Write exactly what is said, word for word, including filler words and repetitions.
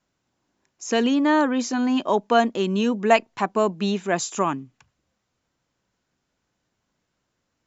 Selina recently opened A New Black Pepper Beef Restaurant